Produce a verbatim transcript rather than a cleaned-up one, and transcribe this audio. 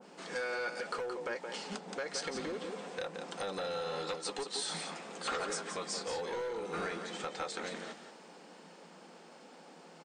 Uh, a cold back, backs can be good. Yeah, and uh, Ratzeputs. Ratzeputs, oh, yeah, great, fantastic.